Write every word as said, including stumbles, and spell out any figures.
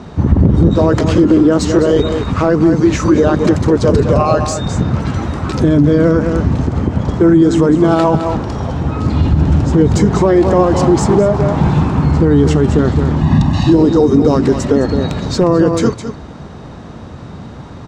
The dog that came in yesterday, highly leash reactive towards other dogs. And there, there he is right now. So we have two client dogs, can you see that? There he is right there. The only golden dog that's there. So I got two.